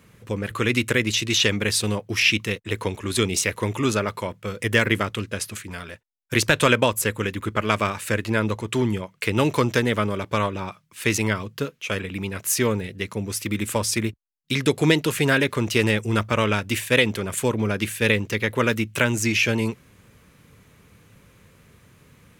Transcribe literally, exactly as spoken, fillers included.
Mercoledì tredici dicembre sono uscite le conclusioni, si è conclusa la COP ed è arrivato il testo finale. Rispetto alle bozze, quelle di cui parlava Ferdinando Cotugno, che non contenevano la parola phasing out, cioè l'eliminazione dei combustibili fossili, il documento finale contiene una parola differente, una formula differente, che è quella di transitioning.